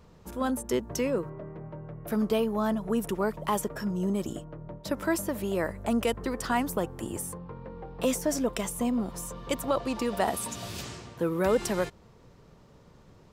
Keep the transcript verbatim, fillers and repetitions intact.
ones did too. From day one, we've worked as a community to persevere and get through times like these. Eso es lo que hacemos. It's what we do best. The road to